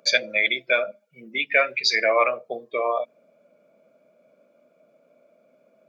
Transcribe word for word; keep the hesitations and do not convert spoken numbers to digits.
en negrita indican que se grabaron junto a